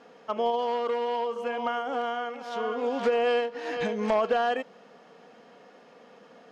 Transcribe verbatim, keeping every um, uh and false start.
اما روز من شوبه مادری